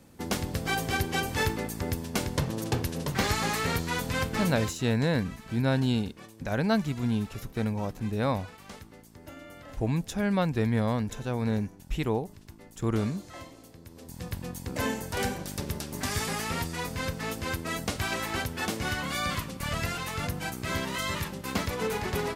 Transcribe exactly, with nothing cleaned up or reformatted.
한 날씨에는 유난히 나른한 기분이 계속되는 것 같은데요. 봄철만 되면 찾아오는 피로, 졸음.